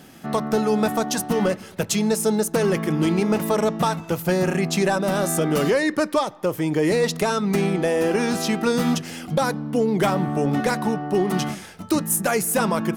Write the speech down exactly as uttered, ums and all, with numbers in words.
Toată lumea face spume, dar cine să ne spele când nu-i nimeni fără pată? Fericirea mea să-mi o iei pe toată, fiindcă ești ca mine, râzi și plângi. Bag punga-n punga cu pungi. Tu-ți dai seama cât